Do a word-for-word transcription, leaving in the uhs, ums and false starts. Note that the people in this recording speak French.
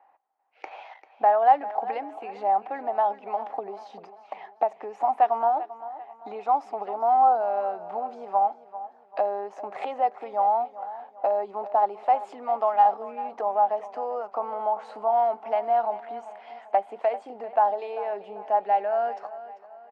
Bah alors là, le problème, c'est que j'ai un peu le même argument pour le sud. Parce que sincèrement, les gens sont vraiment euh, bons vivants, euh, sont très accueillants, euh, ils vont te parler facilement dans la rue, dans un resto, comme on mange souvent en plein air en plus, bah c'est facile de parler euh, d'une table à l'autre.